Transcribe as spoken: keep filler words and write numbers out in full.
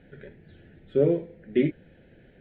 Okay, so D